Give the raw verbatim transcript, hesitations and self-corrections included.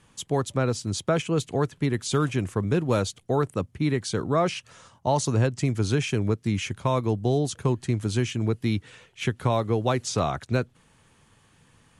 sports medicine specialist, orthopedic surgeon from Midwest Orthopedics at Rush, also the head team physician with the Chicago Bulls, co-team physician with the Chicago White Sox. Net